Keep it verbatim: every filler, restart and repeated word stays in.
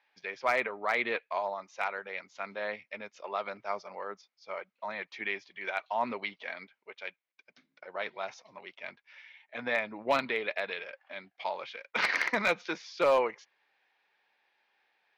Tuesday. So I had to write it all on Saturday and Sunday, and it's eleven thousand words. So I only had two days to do that on the weekend, which I I write less on the weekend, and then one day to edit it and polish it. And that's just so exciting.